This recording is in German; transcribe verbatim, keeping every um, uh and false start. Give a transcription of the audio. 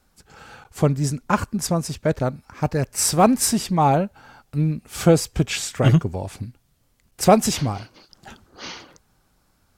von diesen achtundzwanzig Battern hat er zwanzig Mal einen First Pitch Strike mhm. geworfen. zwanzig Mal.